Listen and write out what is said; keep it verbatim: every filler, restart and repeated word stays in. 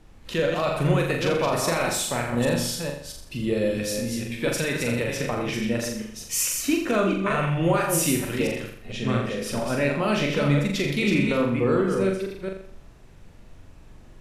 Que ah, tout le monde était déjà passé à la Super N E S, puis euh, plus personne n'était intéressé par les jeux de N E S. Ce qui est comme à moitié vrai, j'ai l'impression. Honnêtement, j'ai comme été checker les numbers.